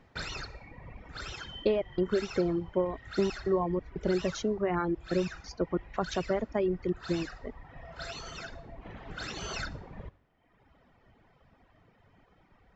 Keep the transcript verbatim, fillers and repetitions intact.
Era in quel tempo un bell'uomo di trentacinque anni, robusto, con faccia aperta e intelligente.